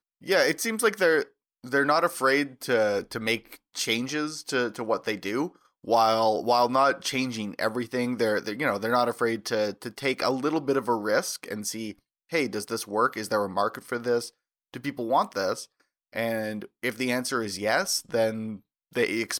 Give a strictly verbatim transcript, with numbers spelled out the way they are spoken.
Yeah, it seems like they're they're not afraid to to make changes to, to what they do while while not changing everything. They're, they're you know, they're not afraid to to take a little bit of a risk and see, hey, does this work? Is there a market for this? Do people want this? And if the answer is yes, then they